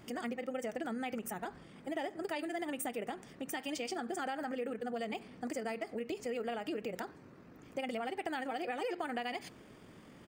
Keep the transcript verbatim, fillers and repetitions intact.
അണ്ടിപ്പരിപ്പും കൂടെ ചേർത്തിട്ട് നന്നായിട്ട് മിക്സ് ആക്കാം. എന്നിട്ട് അത് നമുക്ക് കൈകൊണ്ട് തന്നെ മിക്സ് ആക്കി എടുക്കാം. മിക്സ് ആക്കിയതിന് ശേഷം നമുക്ക് സാധാരണ നമ്മൾ ലഡു ഉരുട്ടുന്ന പോലെ തന്നെ നമുക്ക് ചെറുതായിട്ട് ഉരുട്ടി ചെറിയ ഉരുളകളാക്കി ഉരുട്ടിയെടുക്കാം. ഇത് കണ്ടില്ലേ, വളരെ പെട്ടെന്നാണ്, വളരെ വളരെ എളുപ്പമാണ് ഉണ്ടാക്കാൻ.